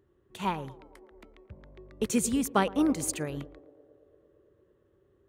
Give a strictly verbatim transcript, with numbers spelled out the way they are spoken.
K. It is used by industry.